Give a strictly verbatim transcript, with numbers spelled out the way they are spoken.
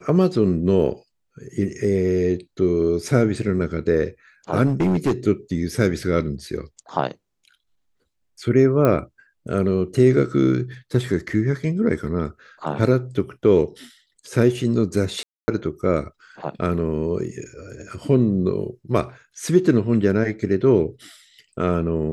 Amazon の、えーっと、サービスの中で、はい。アンリミテッドっていうサービスがあるんですよ。はい。それは、あの、定額、確かきゅうひゃくえんぐらいかな、はい。払っとくと、最新の雑誌であるとか、はい。あの、本の、まあ、すべての本じゃないけれど、あの、